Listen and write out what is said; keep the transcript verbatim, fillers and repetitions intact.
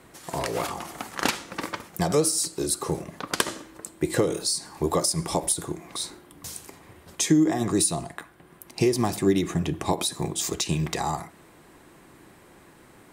Oh wow. Now this is cool because we've got some popsicles. To Angry Sonic. Here's my three D printed popsicles for Team Dark.